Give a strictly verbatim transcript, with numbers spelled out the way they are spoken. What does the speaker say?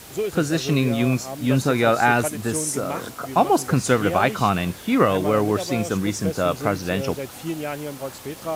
positioning Yoon, Yoon Suk-yeol as this uh, almost conservative icon and hero, where we're seeing some recent uh, presidential